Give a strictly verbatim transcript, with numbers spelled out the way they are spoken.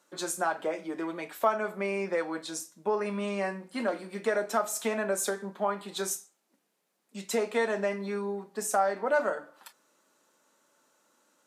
just not get you. They would make fun of me. They would just bully me. And, you know, you, you get a tough skin at a certain point. You just, you take it and then you decide whatever.